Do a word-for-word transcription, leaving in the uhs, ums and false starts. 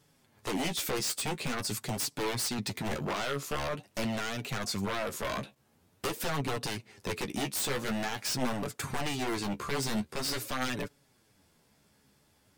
They each face two counts of conspiracy to commit wire fraud and nine counts of wire fraud. If found guilty, they could each serve a maximum of twenty years in prison plus a fine of